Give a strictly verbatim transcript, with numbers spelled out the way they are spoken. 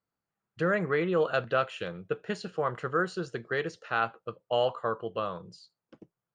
During radial abduction, the pisiform traverses the greatest path of all carpal bones.